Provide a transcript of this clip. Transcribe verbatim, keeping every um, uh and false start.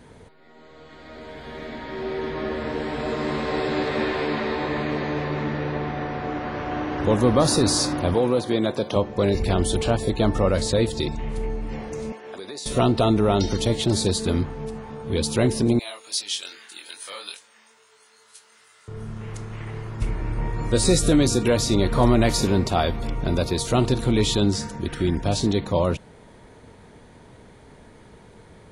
Volvo buses have always been at the top when it comes to traffic and product safety. With this front underrun protection system, we are strengthening our position even further. The system is addressing a common accident type, and that is frontal collisions between passenger cars.